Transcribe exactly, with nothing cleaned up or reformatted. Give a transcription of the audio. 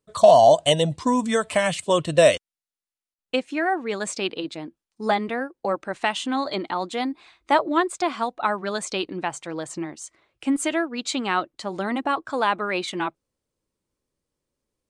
Call and improve your cash flow today. If you're a real estate agent, lender, or professional in Elgin that wants to help our real estate investor listeners, consider reaching out to learn about collaboration opportunities.